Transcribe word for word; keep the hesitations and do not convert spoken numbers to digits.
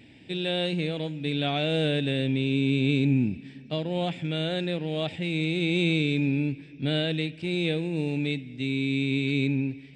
لله رب العالمين الرحمن الرحيم مالك يوم الدين